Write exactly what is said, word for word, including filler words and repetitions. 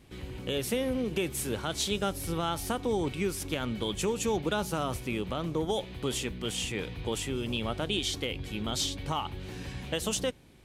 えー、先月はちがつは佐藤隆介&ジョージョブラザーズというバンドをプッシュプッシュご週にわたりしてきました。えー、そして